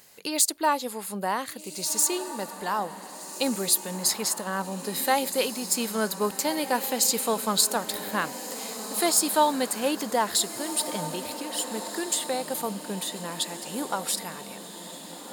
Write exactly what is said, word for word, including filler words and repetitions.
Eerste plaatje voor vandaag, dit is te zien met Blauw. In Brisbane is gisteravond de vijfde editie van het Botanica Festival van start gegaan. Een festival met hedendaagse kunst en lichtjes met kunstwerken van kunstenaars uit heel Australië.